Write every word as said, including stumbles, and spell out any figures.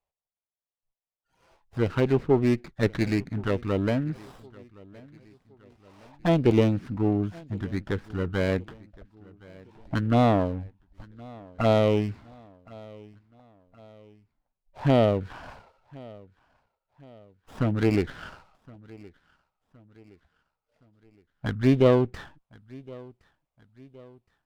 the hydrophobic acrylic intraocular lens, and the lens goes into the capsular bag. And now I have some relief. I breathe out, I breathe out, I breathe out,